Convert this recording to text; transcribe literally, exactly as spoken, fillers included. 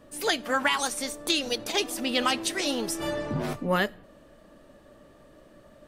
Sleep paralysis demon takes me in my dreams. What?